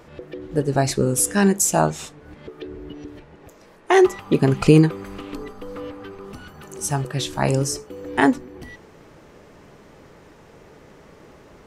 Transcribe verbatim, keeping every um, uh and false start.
The device will scan itself, and you can clean some cache files and